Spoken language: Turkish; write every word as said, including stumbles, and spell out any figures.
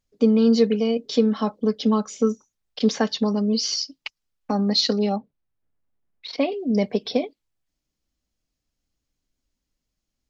Dinleyince bile kim haklı, kim haksız, kim saçmalamış anlaşılıyor. Şey ne peki?